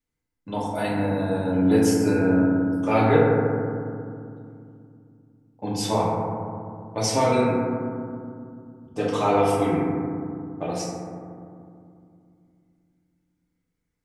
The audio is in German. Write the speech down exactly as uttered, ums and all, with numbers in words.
Noch eine letzte Frage. Und zwar, was war denn der Prager Frühling? War das